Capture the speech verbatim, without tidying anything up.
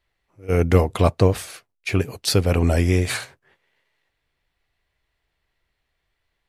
do Klatov, čili od severu na jih.